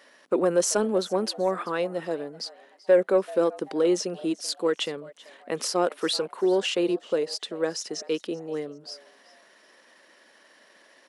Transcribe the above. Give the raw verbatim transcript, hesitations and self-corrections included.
But when the sun was once more high in the heavens, Ferko felt the blazing heat scorch him, and sought for some cool, shady place to rest his aching limbs.